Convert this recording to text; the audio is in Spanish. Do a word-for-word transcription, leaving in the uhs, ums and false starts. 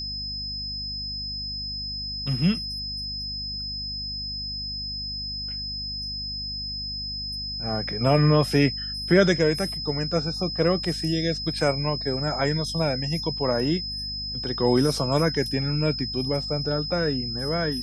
Ujú. Ah, que no, no, no, sí. Fíjate que ahorita que comentas eso, creo que sí llegué a escuchar, ¿no? Que una, hay una zona de México por ahí, entre Coahuila y Sonora, que tienen una altitud bastante alta y neva y